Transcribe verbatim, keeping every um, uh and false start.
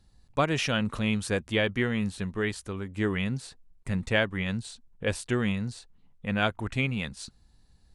Badischon claims that the Iberians embraced the Ligurians, Cantabrians, Asturians, and Aquitanians.